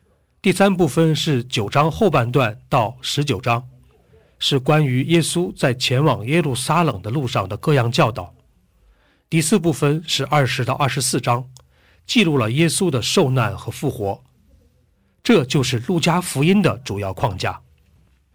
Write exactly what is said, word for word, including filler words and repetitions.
第三部分是九章后半段到十九章，是关于耶稣在前往耶路撒冷的路上的各样教导。第四部分是二十到二十四章，记录了耶稣的受难和复活。这就是路加福音的主要框架。